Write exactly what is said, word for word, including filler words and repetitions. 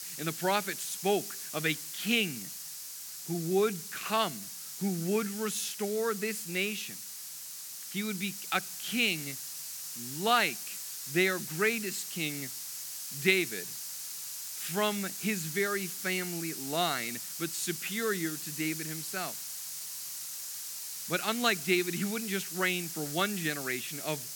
And the prophet spoke of a king who would come, who would restore this nation. He would be a king like their greatest king, David, from his very family line, but superior to David himself. But unlike David, he wouldn't just reign for one generation of